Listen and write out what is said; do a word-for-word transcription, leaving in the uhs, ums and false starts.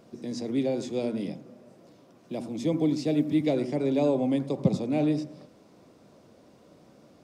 en servir a la ciudadanía. La función policial implica dejar de lado momentos personales